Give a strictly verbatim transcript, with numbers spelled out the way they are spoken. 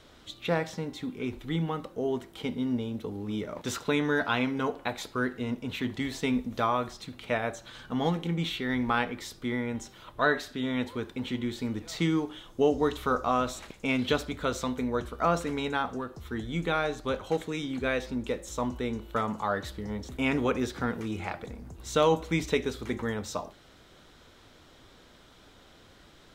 Jackson to a three-month-old kitten named Leo. Disclaimer, I am no expert in introducing dogs to cats. I'm only going to be sharing my experience, our experience with introducing the two, what worked for us, and just because something worked for us, it may not work for you guys, but hopefully you guys can get something from our experience and what is currently happening. So please take this with a grain of salt.